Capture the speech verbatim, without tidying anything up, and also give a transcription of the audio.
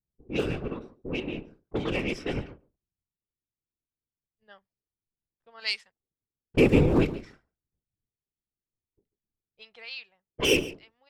Lo de Bruce Willis, ¿cómo le dicen? No. ¿Cómo le dicen? Kevin Willis. Increíble. Es muy